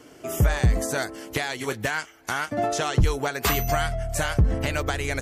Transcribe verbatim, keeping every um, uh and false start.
Facts, uh, yeah, you a dime, uh, show you well into your prime time. Ain't nobody gonna